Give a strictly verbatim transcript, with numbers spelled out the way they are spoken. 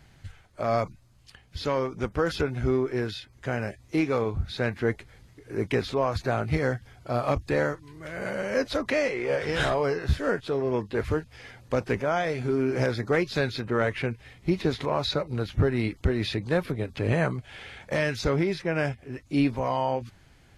Uh, so the person who is kind of egocentric that gets lost down here, uh, up there, uh, it's okay. Uh, you know, sure, it's a little different. But the guy who has a great sense of direction, he just lost something that's pretty, pretty significant to him. And so he's going to evolve